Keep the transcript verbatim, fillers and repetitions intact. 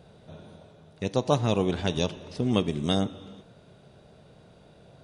يتطهر بالحجر ثم بالماء